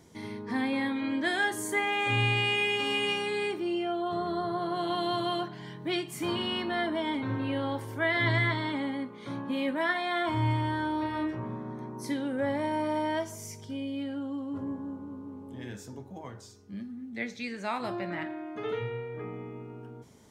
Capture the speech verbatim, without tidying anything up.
I am the Savior, Redeemer, and your friend. Here I am to rescue you. Yeah, simple chords. Mm-hmm. There's Jesus all up in that.